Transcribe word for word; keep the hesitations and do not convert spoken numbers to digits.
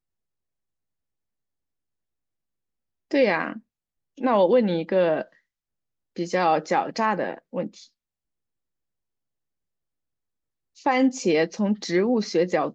对呀，那我问你一个比较狡诈的问题：番茄从植物学角